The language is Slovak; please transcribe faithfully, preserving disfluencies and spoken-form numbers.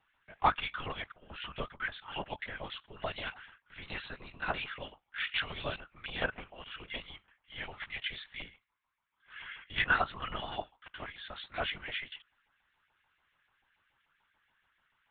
akýkoľvek úsudok bez hlbokého skúmania, vynesený narýchlo, z čo len miernym odsúdením, je už nečistý. Je nás mnoho, ktorí sa snažíme žiť